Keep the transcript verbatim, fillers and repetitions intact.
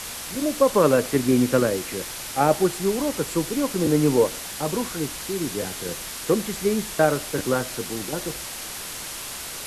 Ему попало от Сергея Николаевича, а после урока с упреками на него обрушились все ребята, в том числе и староста класса Булгаков.